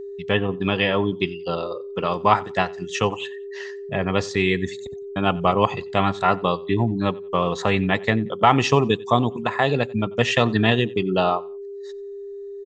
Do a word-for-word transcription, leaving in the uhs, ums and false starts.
مش بشغل دماغي قوي بال... بالارباح بتاعه الشغل. انا بس هي دي فكره ان انا بروح الثمان ساعات بقضيهم ان انا بصين مكن، بعمل شغل باتقان وكل حاجه، لكن ما بشغل دماغي بال...